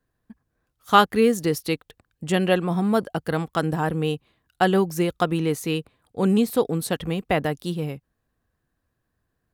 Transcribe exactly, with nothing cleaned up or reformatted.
Khakrez district general محمد اکرم قندھار میں الوکہزے قبیلے سے انیس سو انسٹھ میں پیدا کی ہے ۔